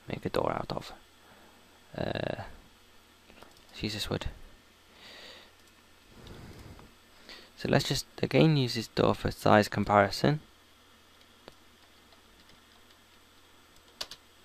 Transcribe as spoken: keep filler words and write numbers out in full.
make a door out of. Uh, scissors wood. So let's just again use this door for size comparison.